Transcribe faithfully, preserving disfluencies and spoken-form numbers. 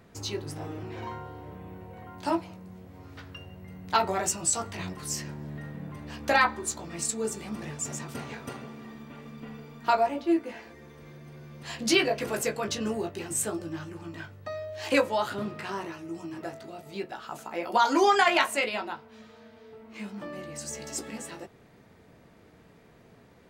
Dia do Estadão. Tome. Agora são só trapos. Trapos como as suas lembranças, Rafael. Agora diga. Diga que você continua pensando na Luna. Eu vou arrancar a Luna da tua vida, Rafael. A Luna e a Serena. Eu não mereço ser desprezada.